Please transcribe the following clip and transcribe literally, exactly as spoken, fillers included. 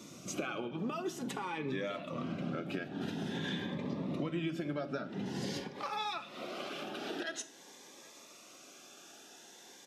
It's that one, but most of the time, yeah. That one. Okay. What did you think about that?